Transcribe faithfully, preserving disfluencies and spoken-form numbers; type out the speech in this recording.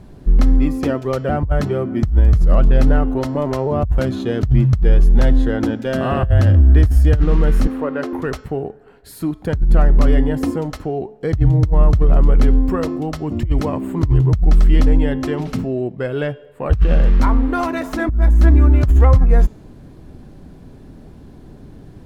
This your brother, mind your business. All the now come mama wa fashion beat test natural there. This year no mercy for the cripple. Suit and tie by any simple. Eddie Muwa will I'm a prep go go to one from me go feel in your dimple belly for that. I'm not the same person you need from yes.